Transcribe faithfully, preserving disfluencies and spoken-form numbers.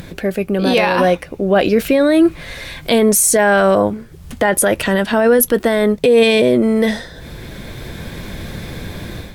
perfect no matter yeah. like what you're feeling. And so that's like kind of how I was. But then in